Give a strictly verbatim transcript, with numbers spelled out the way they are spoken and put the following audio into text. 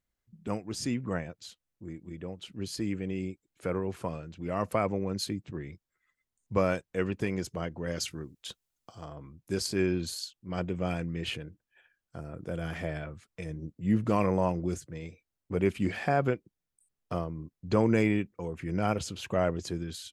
don't receive grants. We, we don't receive any federal funds. We are five oh one c three, but everything is by grassroots. Um, this is my divine mission uh, that I have, and you've gone along with me. But if you haven't um, donated, or if you're not a subscriber to this